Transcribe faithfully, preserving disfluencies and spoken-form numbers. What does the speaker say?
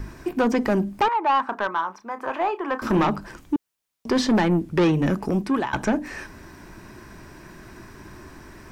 dat ik een paar dagen per maand met redelijk gemak tussen mijn benen kon toelaten.